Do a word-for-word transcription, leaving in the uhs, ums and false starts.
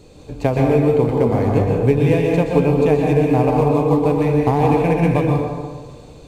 ചടങ്ങുകൾക്ക് തുടക്കമായത് വെള്ളിയാഴ്ച പുലർച്ചെ അഞ്ചിന് നട തുറന്നപ്പോൾ തന്നെ ആയിരക്കണക്കിന് ഭക്തർ